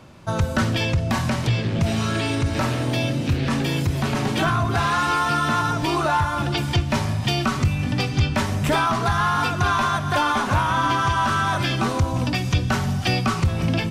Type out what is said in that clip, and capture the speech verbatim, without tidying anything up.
Kaulah bulan, kaulah